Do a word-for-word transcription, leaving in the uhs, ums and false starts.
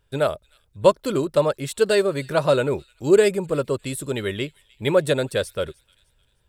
న భక్తులు తమ ఇష్టదైవ విగ్రహాలను ఊరేగింపులతో తీసుకుని వెళ్లి నిమజ్జనం చేస్తారు.